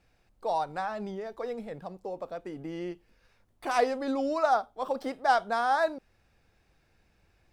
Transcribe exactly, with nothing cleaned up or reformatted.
ก่อนหน้านี้ก็ยังเห็นทำตัวปกติดีใครจะไม่รู้ล่ะว่าเขาคิดแบบนั้น